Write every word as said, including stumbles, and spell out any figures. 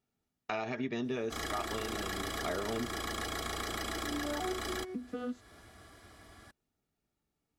Uh, have you been to Scotland and Ireland?